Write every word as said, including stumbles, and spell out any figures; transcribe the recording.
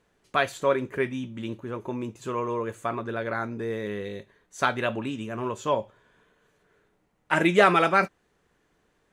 Poi storie incredibili in cui sono convinti solo loro che fanno della grande satira politica, non lo so. Arriviamo alla parte